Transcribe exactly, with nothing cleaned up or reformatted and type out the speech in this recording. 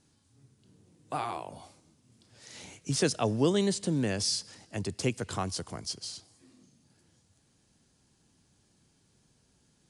Wow. He says a willingness to miss and to take the consequences.